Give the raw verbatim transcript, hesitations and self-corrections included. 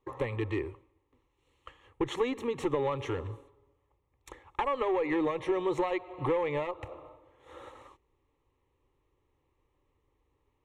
thing to do. Which leads me to the lunchroom. I don't know what your lunchroom was like growing up.